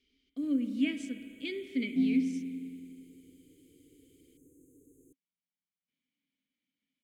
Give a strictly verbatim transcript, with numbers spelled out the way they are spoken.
Oh, yes, of infinite use.